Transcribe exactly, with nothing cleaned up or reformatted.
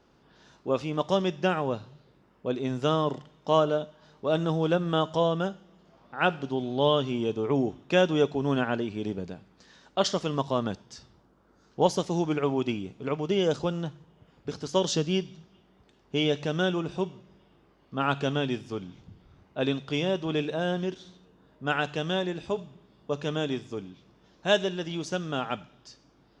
وفي مقام الدعوة والإنذار قال وأنه لما قام عبد الله يدعوه كادوا يكونون عليه لبدا. أشرف المقامات وصفه بالعبودية. العبودية يا أخوانا باختصار شديد هي كمال الحب مع كمال الذل، الانقياد للآمر مع كمال الحب وكمال الذل، هذا الذي يسمى عبد.